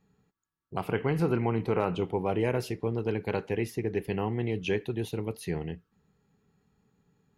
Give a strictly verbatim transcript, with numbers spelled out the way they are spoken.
La frequenza del monitoraggio può variare a seconda delle caratteristiche dei fenomeni oggetto di osservazione.